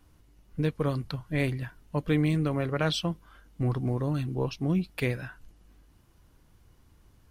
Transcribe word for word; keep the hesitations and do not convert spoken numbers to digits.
De pronto ella, oprimiéndome el brazo, murmuró en voz muy queda: